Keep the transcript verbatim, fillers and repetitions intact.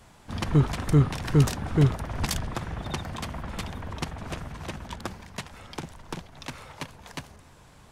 Ooh, ooh, ooh, ooh.